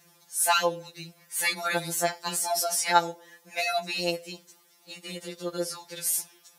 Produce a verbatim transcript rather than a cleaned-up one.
saúde, segurança, ação social, meio ambiente e dentre todas outras.